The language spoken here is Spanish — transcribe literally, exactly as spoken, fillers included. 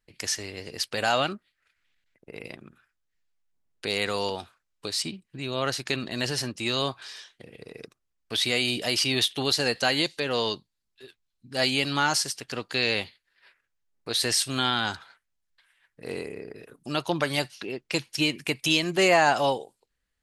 que se esperaban. eh, pero, pues sí, digo, ahora sí que en, en ese sentido, eh, pues sí, ahí, ahí sí estuvo ese detalle, pero eh, de ahí en más, este, creo que, pues es una, eh, una compañía que, que, tie- que tiende a, o